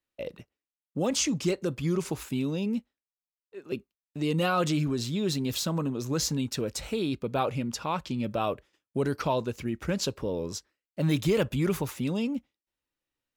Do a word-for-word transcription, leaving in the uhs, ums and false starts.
Once you get the beautiful feeling, like the analogy he was using, if someone was listening to a tape about him talking about what are called the three principles, and they get a beautiful feeling,